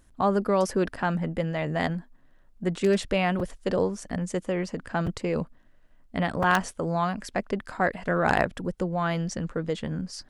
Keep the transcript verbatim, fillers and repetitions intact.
All the girls who had come had been there then. The Jewish band with fiddles and zithers had come too, and at last the long-expected cart had arrived with the wines and provisions.